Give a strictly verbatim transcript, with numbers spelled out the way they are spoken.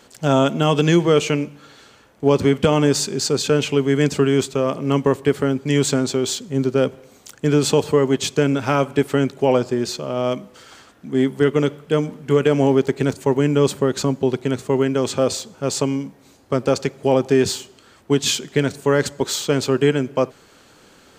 Uh, now the new version, what we've done is, is essentially we've introduced a number of different new sensors into the into the software, which then have different qualities. Uh, we, we're going to do a demo with the Kinect for Windows, for example. The Kinect for Windows has, has some fantastic qualities which Kinect for Xbox sensor didn't, but